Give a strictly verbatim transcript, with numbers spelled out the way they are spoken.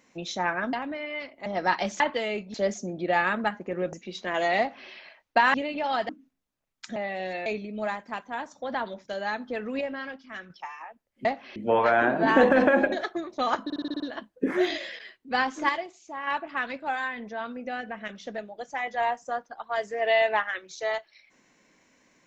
میشم و استاد استرس میگیرم وقتی که روی پیش نره. بعد یه آدم خیلی مرتب‌تر از خودم افتادم که روی منو کم کرد واقعا. و سر صبر همه کارا رو انجام میداد و همیشه به موقع سر جلسات حاضره و همیشه